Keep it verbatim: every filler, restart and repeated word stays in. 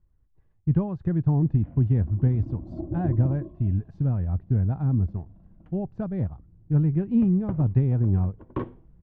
Idag ska vi ta en titt på Jeff Bezos, ägare till Sverigeaktuella Amazon. Och observera, jag lägger inga värderingar